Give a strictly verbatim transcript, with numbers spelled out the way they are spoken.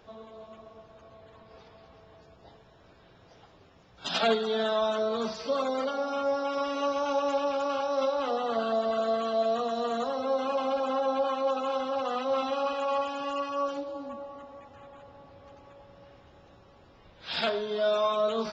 حي على الصلاة. حي على